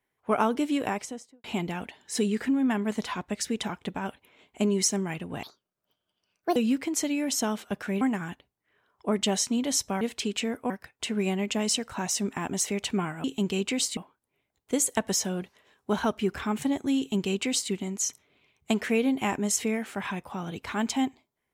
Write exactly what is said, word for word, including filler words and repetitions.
where I'll give you access to a handout so you can remember the topics we talked about and use them right away. Whether you consider yourself a creator or not, or just need a spark of teacher or work to re-energize your classroom atmosphere tomorrow, engage your students. This episode will help you confidently engage your students and create an atmosphere for high-quality content,